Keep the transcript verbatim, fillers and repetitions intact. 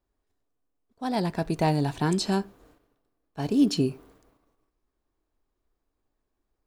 Qual è la capitale della Francia? Parigi.